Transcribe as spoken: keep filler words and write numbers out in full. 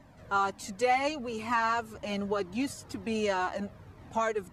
Uh, today we have in what used to be uh, in part of